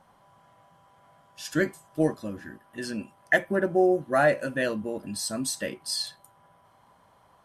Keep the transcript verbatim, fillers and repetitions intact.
Strict foreclosure is an equitable right available in some states.